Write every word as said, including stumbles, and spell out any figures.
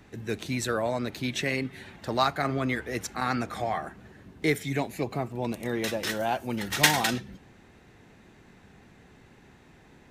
The keys are all on the keychain. To lock on when you're, it's on the car. If you don't feel comfortable in the area that you're at when you're gone,